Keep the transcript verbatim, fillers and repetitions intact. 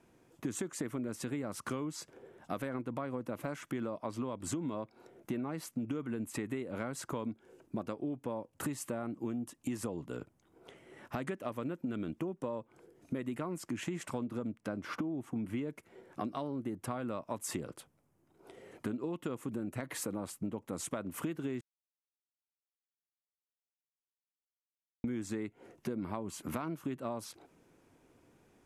De Suse vun der Serie ass gross, a während de Bayreuther Festspieler as lo ab Summer de neisten dubelen C D herauskom mat der Oper Tristan und Isolde. Ha gëtt awer net nëmmen d'Oper, méi die ganz Geschicht rondrem den Sto vum Wirk an allen Detailer erzielt. Den Autor vun den Texten ass den Doktor Sven Friedrich, Musee dem Haus Wanfried ass,